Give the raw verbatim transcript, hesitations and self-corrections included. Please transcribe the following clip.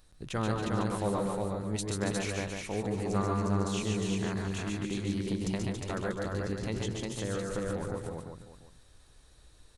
The giant man followed Mister Vetch, folding his arms and assuming an attitude of contempt directed his attention to Sarah Fairmore.